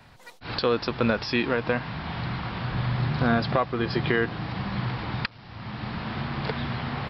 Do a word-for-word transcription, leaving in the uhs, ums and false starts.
until it's up in that seat right there. And it's properly secured.